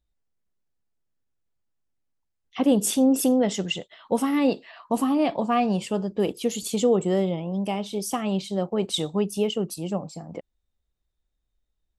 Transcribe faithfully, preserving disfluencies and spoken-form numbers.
还挺清新的，是不是？我发现，我发现，我发现你说的对，就是其实我觉得人应该是下意识的会只会接受几种香调。